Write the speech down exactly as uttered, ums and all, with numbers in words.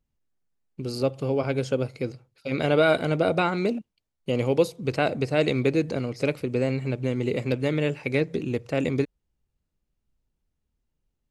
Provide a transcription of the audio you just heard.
بالظبط، هو حاجه شبه كده، فاهم؟ انا بقى انا بقى بعمل، يعني هو بص، بتاع بتاع الامبيدد، انا قلت لك في البدايه ان احنا بنعمل ايه، احنا بنعمل الحاجات اللي بتاع الامبيدد.